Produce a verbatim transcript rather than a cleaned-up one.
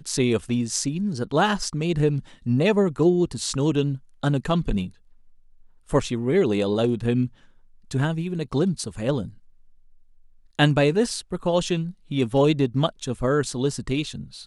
say of these scenes at last made him never go to Snowdon unaccompanied, for she rarely allowed him to have even a glimpse of Helen. And by this precaution he avoided much of her solicitations,